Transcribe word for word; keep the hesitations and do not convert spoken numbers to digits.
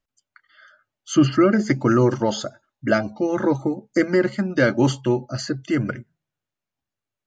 Sus flores de color rosa, blanco o rojo emergen de agosto a septiembre.